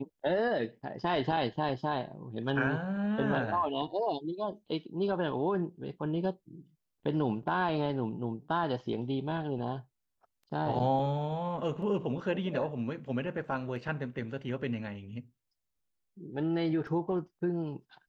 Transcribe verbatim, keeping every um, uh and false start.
เออใช่ใช่ใช่ใช่ใช่เห็นมันอ่เป็นาไวรัลนะเออนี่ก็ไอ้นี่ก็เป็นโอ้ยไอ้คนนี้ก็เป็นหนุ่มใต้ไงหนุ่มหนุ่มใต้แต่เสียงดีมากเลยนะใช่อ๋อเออเออผมก็เคยได้ยินแต่ว่าผมไม่ผมไม่ได้ไปฟังเวอร์ชันเต็มๆสักทีว่าเป็นยังไงอย่างนี้ มันใน YouTube ก็เพิ่ง